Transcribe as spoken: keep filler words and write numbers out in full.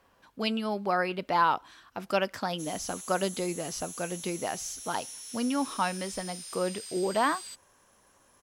When you're worried about, I've got to clean this, I've got to do this, I've got to do this. Like when your home is in a good order,